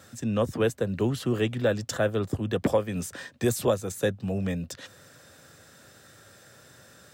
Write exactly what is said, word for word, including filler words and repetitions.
In Northwest and those who regularly travel through the province, this was a sad moment.